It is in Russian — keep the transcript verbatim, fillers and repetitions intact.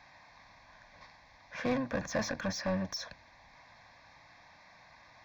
фильм принцесса красавица